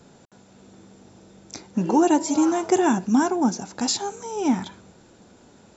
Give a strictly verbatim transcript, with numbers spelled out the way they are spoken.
город зеленоград морозов кошанер